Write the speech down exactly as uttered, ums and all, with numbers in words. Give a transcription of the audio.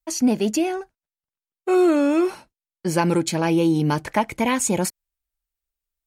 Jsi neviděl? Mm. Zamručela její matka, která si roz...